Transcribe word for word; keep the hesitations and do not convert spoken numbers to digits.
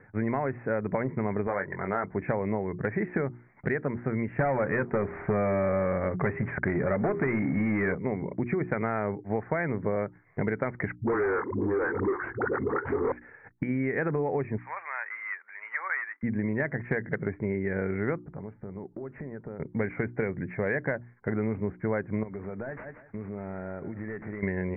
занималась дополнительным образованием. Она получала новую профессию, при этом совмещала это с классической работой. И ну, училась она в офлайн в британской школе. И это было очень сложно и для нее, и для меня, как человека, который с ней живет, потому что ну, очень это большой стресс для человека, когда нужно успевать много задач, нужно уделять время